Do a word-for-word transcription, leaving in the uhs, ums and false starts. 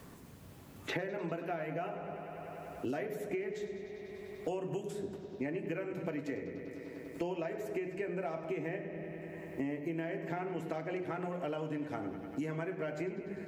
छह नंबर का आएगा लाइफ स्केच और बुक्स यानी ग्रंथ परिचय। तो लाइफ स्केच के अंदर आपके हैं इनायत खान, मुश्ताक अली खान और अलाउद्दीन खान, ये हमारे प्राचीन